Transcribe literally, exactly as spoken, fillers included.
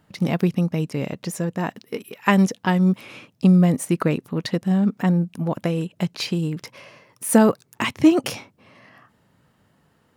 in everything they did. So that, and I'm immensely grateful to them and what they achieved. So I think